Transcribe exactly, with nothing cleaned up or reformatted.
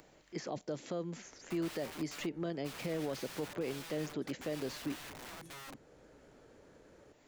is of the firm view that its treatment and care was appropriate and intends to defend the suit